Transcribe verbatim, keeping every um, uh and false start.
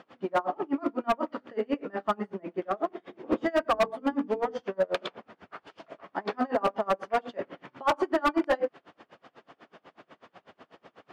գիրառում, հիմա գունավոր թղթերի մեխանիզմ է գիրառում, ինչը կարծում եմ, որ այնքան էլ արդարացված չէ։ Բացի դրանից այդ